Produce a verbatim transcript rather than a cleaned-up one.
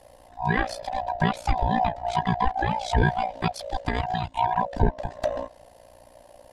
Mostra do Barcelona, o jogador mais jovem a disputar pela Eurocopa.